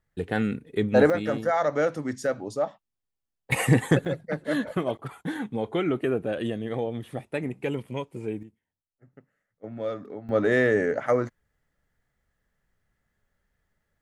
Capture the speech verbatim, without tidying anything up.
اللي كان ابنه تقريبا كان في فيه. عربيات وبيتسابقوا صح؟ ما ك- ما كله كده تق- يعني هو مش محتاج نتكلم في نقطة زي دي. امال امال ايه، حاول